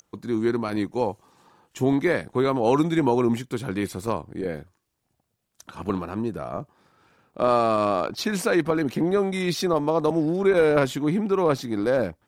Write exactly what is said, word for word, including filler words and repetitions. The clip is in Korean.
것들이 의외로 많이 있고 좋은 게 거기 가면 어른들이 먹을 음식도 잘 돼 있어서 예 가볼만 합니다. 아, 칠사이팔 님 갱년기 신 엄마가 너무 우울해하시고 힘들어하시길래